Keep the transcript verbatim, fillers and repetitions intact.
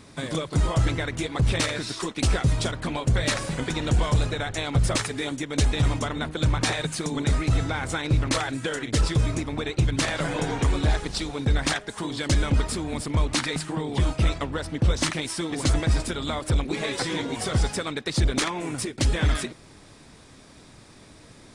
Glove compartment, gotta get my cash, cause the crooked cops try to come up fast. And being the baller that I am, I talk to them, giving a damn, but I'm not feeling my attitude. When they realize I ain't even riding dirty, but you'll be leaving with it even madder mood. I'ma laugh at you and then I have to cruise, jamming number two on some old D J screw. You can't arrest me, plus you can't sue. This is a message to the law, tell them we hate you. We touch, so tell them that they should've known. Tip you down, I'm